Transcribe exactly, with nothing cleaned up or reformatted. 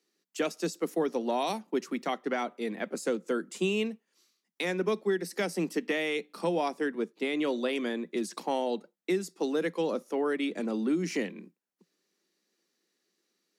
Justice Before the Law, which we talked about in episode thirteen. And the book we're discussing today, co-authored with Daniel Lehman, is called Is Political Authority an Illusion?